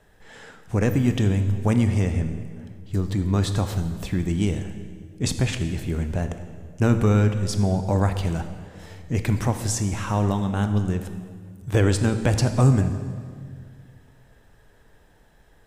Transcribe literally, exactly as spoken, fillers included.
Whatever you're doing, when you hear him, you'll do most often through the year, especially if you're in bed. No bird is more oracular. It can prophesy how long a man will live. There is no better omen.